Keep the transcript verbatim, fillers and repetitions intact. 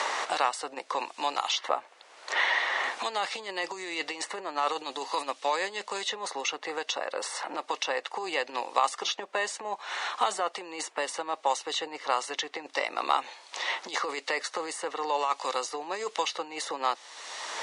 rasadnikom monaštva. Monahinje neguju jedinstveno narodno duhovno pojanje koje ćemo slušati večeras. Na početku jednu vaskršnju pesmu, a zatim niz pesama posvećenih različitim temama. Njihovi tekstovi se vrlo lako razumeju, pošto nisu na